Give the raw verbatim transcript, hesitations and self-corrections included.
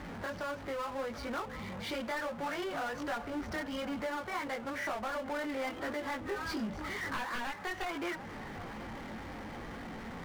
Sauce দেওয়া হয়েছিল সেটার উপরেই স্টাফিংসটা দিয়ে দিতে হবে অ্যান্ড একদম সবার উপরে লেয়ারটাতে থাকবে চিজ। আর আরেকটা সাইডের